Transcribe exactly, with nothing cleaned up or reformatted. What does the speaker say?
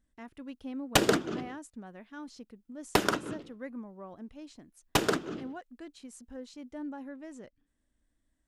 After we came away, I asked Mother how she could listen to such a rigmarole in patience, and what good she supposed she had done by her visit.